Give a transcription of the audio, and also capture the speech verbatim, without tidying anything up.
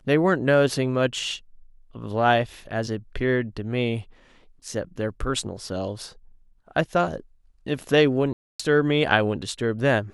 They weren't noticing much of life as it appeared to me, except their personal selves. I thought if they wouldn't disturb me, I wouldn't disturb them.